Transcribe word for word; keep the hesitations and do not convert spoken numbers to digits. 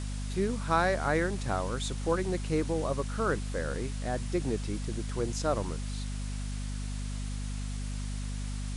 Two high iron towers supporting the cable of a current ferry add dignity to the twin settlements.